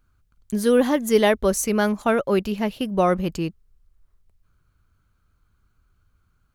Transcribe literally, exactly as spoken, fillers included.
যোৰহাট জিলাৰ পশ্চিমাংশৰ ঐতিহাসিক বৰভেটিত